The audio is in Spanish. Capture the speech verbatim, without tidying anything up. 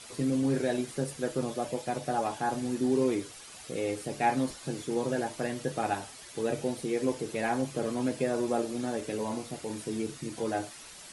siendo muy realistas, creo que nos va a tocar trabajar muy duro y eh, sacarnos el sudor de la frente para poder conseguir lo que queramos, pero no me queda duda alguna de que lo vamos a conseguir, Nicolás.